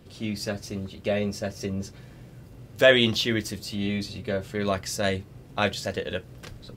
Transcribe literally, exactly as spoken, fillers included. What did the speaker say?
Q settings, your gain settings. Very intuitive to use as you go through. Like I say, I just edited a